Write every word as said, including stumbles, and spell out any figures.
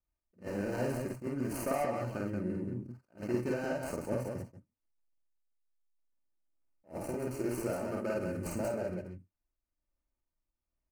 يعني انا عايز تكتب لي الصعب عشان اجي كده هكسب اصلا. عاصمة سويسرا يا عم بلد مش معنى